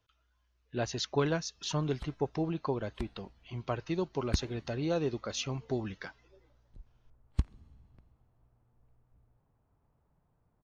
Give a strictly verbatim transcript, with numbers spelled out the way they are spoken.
Las escuelas son del tipo público gratuito, impartido por la Secretaría de Educación Pública.